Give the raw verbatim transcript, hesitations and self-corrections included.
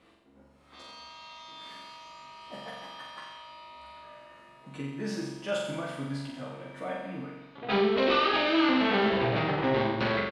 Okay, this is just too much for this guitar, but I try it anyway.